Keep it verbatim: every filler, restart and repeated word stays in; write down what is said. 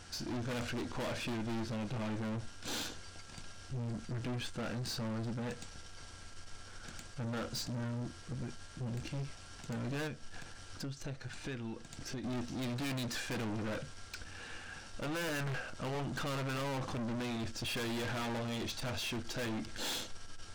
So you're going to have to get quite a few of these on a divo. Reduce that in size a bit, and that's now a bit wonky. There we go. It does take a fiddle to, you, you do need to fiddle with it. And then I want kind of an arc underneath to show you how long each task should take.